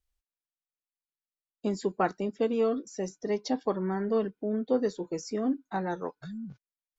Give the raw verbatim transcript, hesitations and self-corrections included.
En su parte inferior se estrecha formando el punto de sujeción a la roca.